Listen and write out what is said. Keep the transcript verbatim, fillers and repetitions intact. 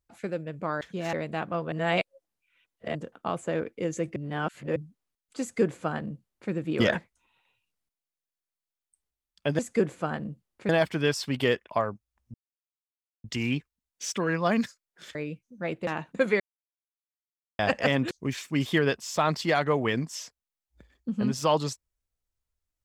for the Minbar yeah in that moment. I, and also is a good enough, just good fun for the viewer. Yeah. And then, just good fun. For and after this, we get our D storyline. Right there. Very. Yeah, and we we hear that Santiago wins, mm-hmm. and this is all just